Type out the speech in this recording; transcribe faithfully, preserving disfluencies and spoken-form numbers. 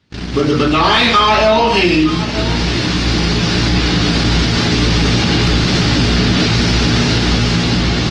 But the benign eye Elohim